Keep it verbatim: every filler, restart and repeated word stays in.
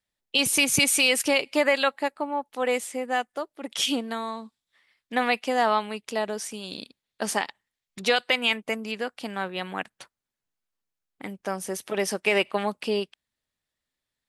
Y sí, sí, sí, es que quedé loca como por ese dato porque no, no me quedaba muy claro si, o sea, yo tenía entendido que no había muerto. Entonces, por eso quedé como que,